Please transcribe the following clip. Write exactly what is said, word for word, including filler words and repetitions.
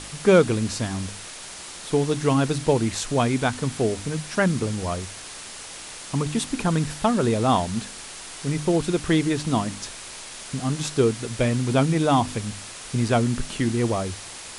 A gurgling sound. Saw the driver's body sway back and forth in a trembling way, and was just becoming thoroughly alarmed when he thought of the previous night and understood that Ben was only laughing in his own peculiar way.